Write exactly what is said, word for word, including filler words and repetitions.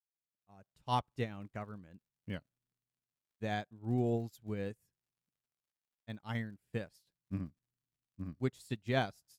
uh, top-down government yeah. that rules with an iron fist, mm-hmm. Mm-hmm. which suggests